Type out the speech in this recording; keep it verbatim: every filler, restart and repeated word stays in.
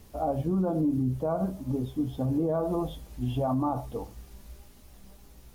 Ayuda militar de sus aliados Yamato.